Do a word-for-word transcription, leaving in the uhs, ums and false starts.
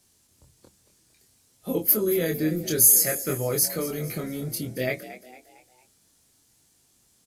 Hopefully I didn't just set the voice coding community back.